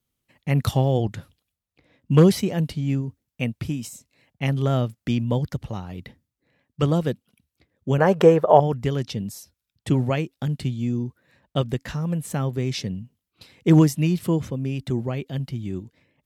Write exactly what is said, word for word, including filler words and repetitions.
and called, mercy unto you, and peace and love be multiplied. Beloved, when I gave all diligence to write unto you of the common salvation, it was needful for me to write unto you